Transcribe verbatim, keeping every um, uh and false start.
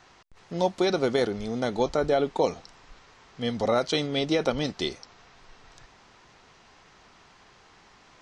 No puedo beber ni una gota de alcohol. Me emborracho inmediatamente.